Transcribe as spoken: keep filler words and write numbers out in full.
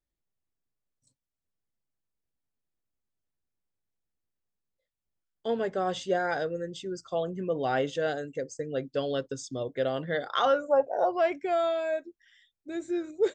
Oh my gosh, yeah. And then she was calling him Elijah and kept saying like, "Don't let the smoke get on her." I was like, "Oh my God, this is."